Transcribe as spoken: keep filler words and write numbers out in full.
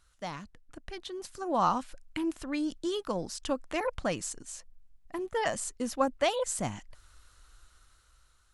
that, the pigeons flew off, and three eagles took their places. And this is what they said.